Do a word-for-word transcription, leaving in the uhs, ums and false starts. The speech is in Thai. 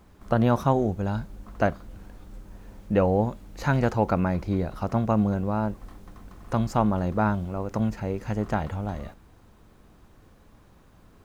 ตอนนี้เอาเข้าอู่ไปแล้วแต่เดี๋ยวช่างจะโทรกลับมาอีกทีอ่ะเขาต้องประเมินว่าต้องซ่อมอะไรบ้างแล้วต้องใช้ค่าใช้จ่ายเท่าไหร่อ่ะ